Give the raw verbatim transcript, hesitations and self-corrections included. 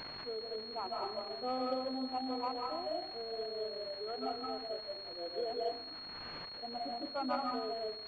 Pues mira, como todo el arte, eh, yo no sé, hemos hecho más de